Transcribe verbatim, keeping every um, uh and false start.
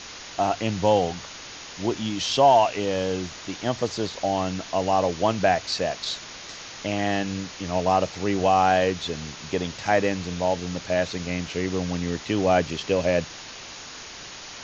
uh, in vogue, what you saw is the emphasis on a lot of one-back sets and, you know, a lot of three wides and getting tight ends involved in the passing game. So even when you were two wides, you still had